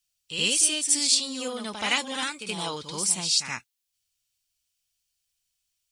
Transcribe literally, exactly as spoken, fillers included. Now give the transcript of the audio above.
衛星通信用のパラボラアンテナを搭載した。